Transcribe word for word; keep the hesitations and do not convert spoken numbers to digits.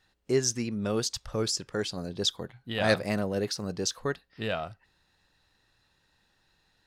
is the most posted person on the Discord. Yeah. I have analytics on the Discord. Yeah.